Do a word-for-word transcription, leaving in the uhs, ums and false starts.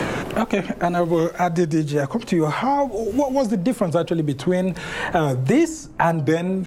Okay, and I will add the D J. I come to you. How? What was the difference actually between uh, this and then